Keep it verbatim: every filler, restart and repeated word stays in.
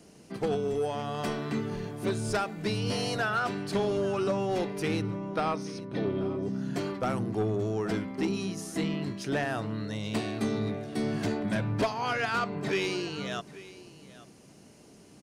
på. För Sabina tål och tittas på, där hon går ut i sin klänning med bara ben.